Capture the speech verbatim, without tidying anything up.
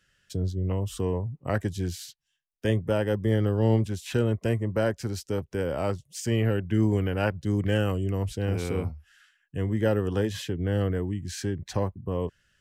You know, so I could just think back. I'd be in the room just chilling, thinking back to the stuff that I've seen her do and that I do now, you know what I'm saying? Yeah. So, and we got a relationship now that we can sit and talk about